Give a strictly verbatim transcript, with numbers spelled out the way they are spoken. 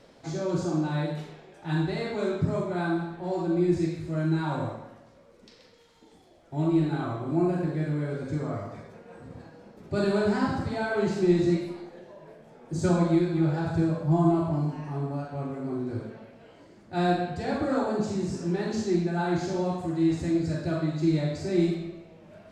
show some night, and they will program all the music for an hour. Only an hour. We won't let them get away with the two hours. But it will have to be Irish music, so you, you have to hone up on, on what, what we're going to do. Uh, Deborah, when she's mentioning that I show up for these things at W G X E,